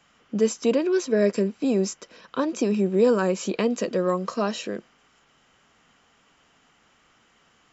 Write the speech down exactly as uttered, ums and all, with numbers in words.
the student was very confused until he realised he entered the wrong classroom